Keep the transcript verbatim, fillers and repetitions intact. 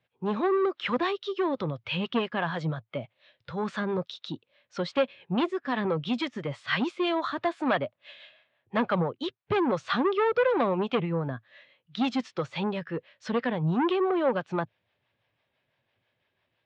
日本の巨大企業との提携から始まって、倒産の危機、そして自らの技術で再生を果たすまで、なんかもう一編の産業ドラマを見てるような技術と戦略、それから人間模様が詰まって